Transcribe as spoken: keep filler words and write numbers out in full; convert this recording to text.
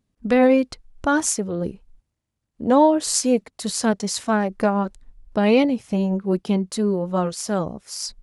bear it passively, nor seek to satisfy God by anything we can do of ourselves.